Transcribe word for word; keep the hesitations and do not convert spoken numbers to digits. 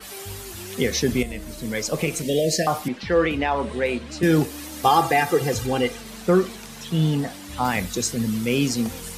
It should be an interesting race. Okay, to the Los Al Futurity, now a grade two. Bob Baffert has won it thirteen times. Just an amazing